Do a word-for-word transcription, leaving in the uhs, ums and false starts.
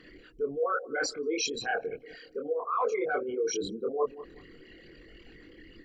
the more respiration is happening. The more algae you have in the oceans, the more